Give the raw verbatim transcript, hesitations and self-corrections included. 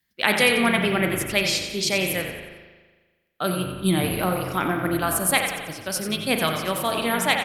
I don't want to be one of these cliches of, oh, you, you know, oh, you can't remember when you last had sex because you've got so many kids. Oh, it's your fault you didn't have sex.